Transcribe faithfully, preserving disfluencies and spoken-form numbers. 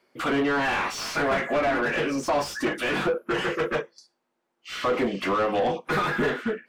put in your ass, or like whatever it is. It's all stupid. Fucking dribble.